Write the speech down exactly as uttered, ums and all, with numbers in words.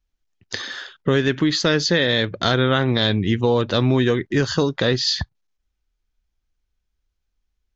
Roedd ei bwyslais ef ar yr angen i fod â mwy o uchelgais.